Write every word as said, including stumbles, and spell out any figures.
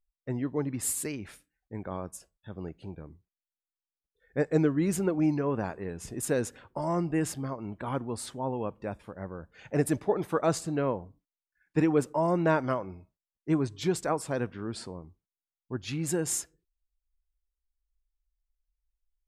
and you're going to be safe in God's heavenly kingdom. And, and the reason that we know that is, it says, on this mountain, God will swallow up death forever. And it's important for us to know that it was on that mountain, it was just outside of Jerusalem, where Jesus